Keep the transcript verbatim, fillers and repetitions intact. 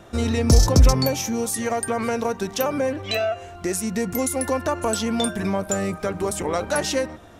Ni les mots comme jamais, je suis aussi rack la main droite de Jamel. Yeah. Des idées bro sont quand t'as pas, j'ai monte plus le matin et que t'as le doigt sur la gâchette.